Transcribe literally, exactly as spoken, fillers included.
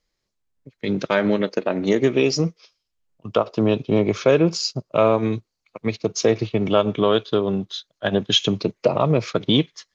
Ich bin drei Monate lang hier gewesen und dachte mir, mir gefällt's. Ähm, habe mich tatsächlich in Land, Leute und eine bestimmte Dame verliebt.